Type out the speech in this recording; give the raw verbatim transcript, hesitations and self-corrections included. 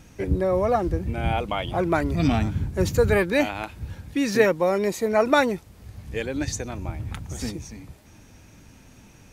În Olanda? În Almania. Almania. Almania. Este drept, Aha. Wie sehr, aber este în Almania? Ele nu este în Almania. Sim, sim.